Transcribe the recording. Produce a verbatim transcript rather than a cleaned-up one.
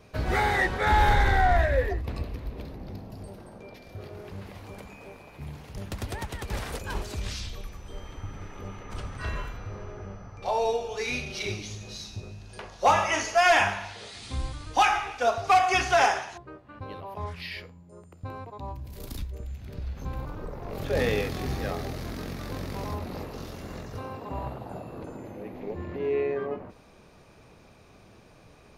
Holy Jesus. What is that? What the fuck is that? Gliela faccio. Cioè, ci siamo. Eccolo pieno.